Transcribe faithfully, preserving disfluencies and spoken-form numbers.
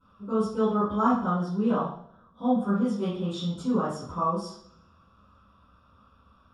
Goes Gilbert Blythe on his wheel. Home for his vacation too, I suppose.